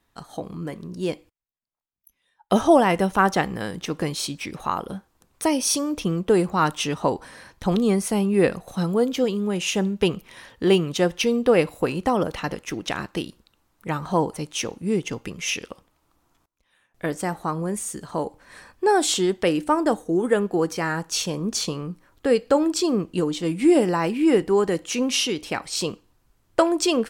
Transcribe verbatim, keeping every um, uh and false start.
鸿门宴。而后来的发展呢，就更戏剧化了。在新廷对话之后，同年三月，桓温就因为生病，领着军队回到了他的驻扎地，然后在九月就病逝了。而在桓温死后，那时北方的胡人国家前秦对东晋有着越来越多的军事挑衅，东晋